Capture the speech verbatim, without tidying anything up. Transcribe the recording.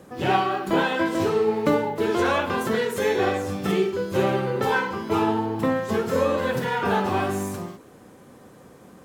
Il y a un jour que j'avancerai, hélas, dites-moi quand je pourrai faire la brasse.